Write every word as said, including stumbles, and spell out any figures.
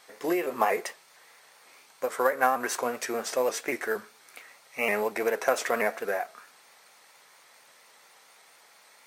I believe it might. But for right now, I'm just going to install a speaker, and we'll give it a test run after that.